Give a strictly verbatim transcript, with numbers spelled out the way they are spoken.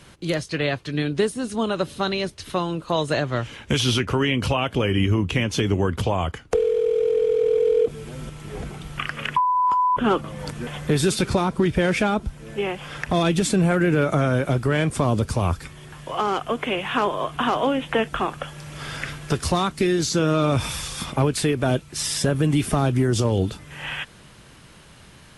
yesterday afternoon. This is one of the funniest phone calls ever. This is a Korean clock lady who can't say the word clock. Oh. Is this the clock repair shop? Yes. Oh, I just inherited a, a, a grandfather clock. Uh, okay. How how old is that clock? The clock is, uh, I would say, about seventy-five years old.